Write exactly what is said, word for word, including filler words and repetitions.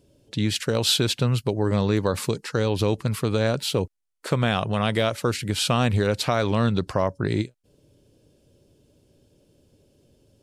to use trail systems, but we're going to leave our foot trails open for that. So come out. When I got first assigned here, that's how I learned the property.